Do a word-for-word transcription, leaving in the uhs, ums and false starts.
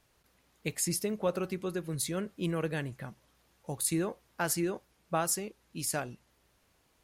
Existen cuatro tipos de función inorgánica: óxido, ácido, base y sal.